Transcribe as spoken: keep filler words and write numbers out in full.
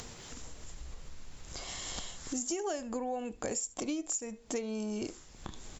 сделай громкость тридцать три